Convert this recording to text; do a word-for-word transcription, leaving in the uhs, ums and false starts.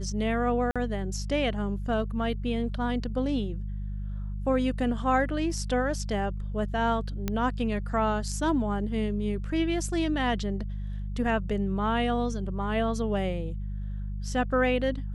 is narrower than stay-at-home folk might be inclined to believe, for you can hardly stir a step without knocking across someone whom you previously imagined to have been miles and miles away, separated